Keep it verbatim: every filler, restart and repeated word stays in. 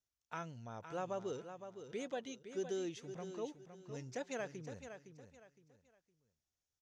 आं माब्लाबाबो बेबादि गोदै सुमफ्रामखौ मोनजाफेराखैमोन।